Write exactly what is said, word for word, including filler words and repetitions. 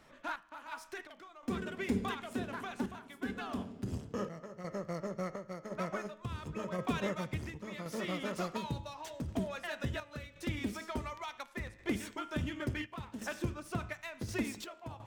Ha ha ha, stick, I'm gonna run the beatbox in the best fucking rhythm. Now with the mind-blowing body rocking D three M Cs, to all the homeboys and the young ladies, we're gonna rock a fist beat with the human beatbox, and to the sucker M Cs, jump off